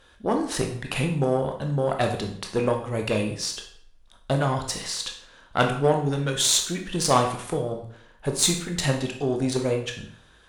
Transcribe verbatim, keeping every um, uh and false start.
One thing became more and more evident the longer I gazed. An artist, and one with a most scrupulous eye for form, had superintended all these arrangements.